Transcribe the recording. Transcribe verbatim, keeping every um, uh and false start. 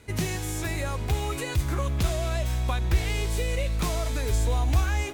Будет крутой, побейте рекорды, сломай